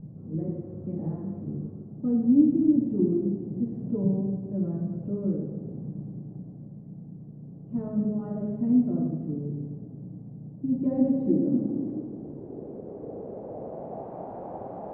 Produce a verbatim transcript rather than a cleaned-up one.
let's get out of here, by using the jewellery to store their own stories. How and why they came by the jewellery. Who gave it to them?